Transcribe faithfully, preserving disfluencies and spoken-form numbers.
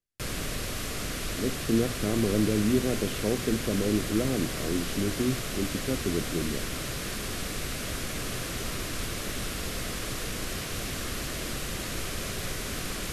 Letzte Nacht haben Randalierer das Schaufenster meines Ladens eingeschmissen und die Kasse geplündert.